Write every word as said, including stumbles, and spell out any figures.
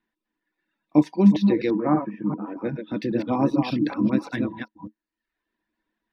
Aufgrund der geografischen Lage hatte der Rasen schon damals einen